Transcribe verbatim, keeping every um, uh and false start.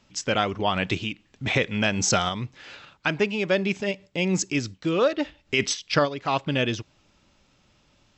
that I would want it to hit, hit and then some. I'm Thinking of Ending Things is good. It's Charlie Kaufman at his